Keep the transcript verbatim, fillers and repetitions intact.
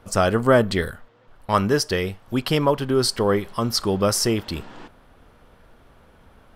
outside of Red Deer. On this day, we came out to do a story on school bus safety.